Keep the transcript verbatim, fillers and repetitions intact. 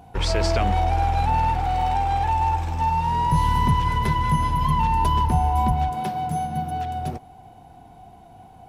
system.